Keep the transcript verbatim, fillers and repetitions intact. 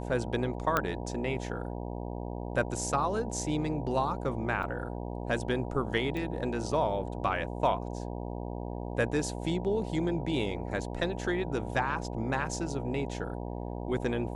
has been imparted to nature, that the solid-seeming block of matter has been pervaded and dissolved by a thought, that this feeble human being has penetrated the vast masses of nature with an